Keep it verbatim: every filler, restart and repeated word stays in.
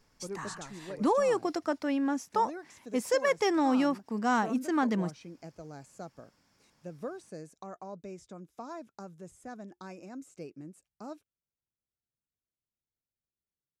どういうことかと言いますと、すべてのお洋服がいつまでも